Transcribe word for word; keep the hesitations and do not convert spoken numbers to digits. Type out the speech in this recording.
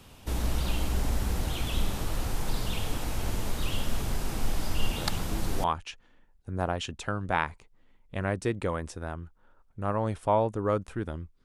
Watch, and that I should turn back. And I did go into them, not only followed the road through them,